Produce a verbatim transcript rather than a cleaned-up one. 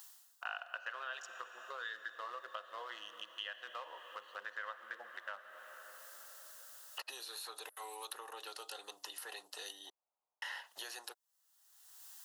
a hacer un análisis profundo de, de todo lo que pasó y, y pillarte todo, pues suele ser bastante complicado. Sí, eso es otro, otro rollo totalmente diferente y yo siento